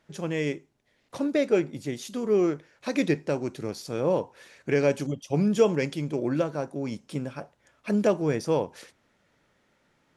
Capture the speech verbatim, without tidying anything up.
전에 컴백을 이제 시도를 하게 됐다고 들었어요. 그래가지고 점점 랭킹도 올라가고 있긴 하- 한다고 해서